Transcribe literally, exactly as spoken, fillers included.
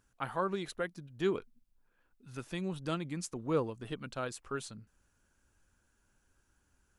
I hardly expected to do it. The thing was done against the will of the hypnotized person.